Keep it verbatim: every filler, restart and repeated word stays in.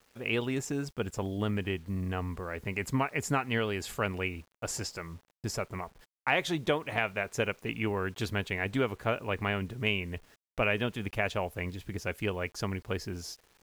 aliases, but it's a limited number. I think it's my, it's not nearly as friendly a system to set them up. I actually don't have that setup that you were just mentioning. I do have a like my own domain, but I don't do the catch-all thing just because I feel like so many places